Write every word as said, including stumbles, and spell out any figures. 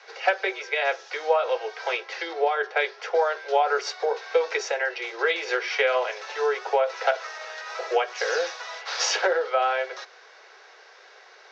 Tepig, he's going to have Duat level twenty-two, Water type, Torrent, Water, Sport, Focus Energy, Razor Shell, and Fury Cut Quetcher. Servine.